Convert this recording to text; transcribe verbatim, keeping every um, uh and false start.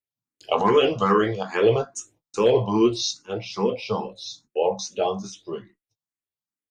A woman wearing a helmet, tall boots and short shorts walks down the street.